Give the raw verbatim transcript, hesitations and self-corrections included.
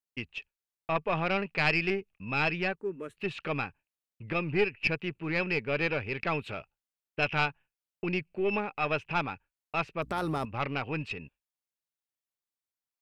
अपहरणकारीले मारियाको मस्तिष्कमा गम्भीर क्षति पुर्याउने गरेर हिर्काउँछ तथा उनी कोमा अवस्थामा अस्पतालमा भर्ना हुन्छिन्।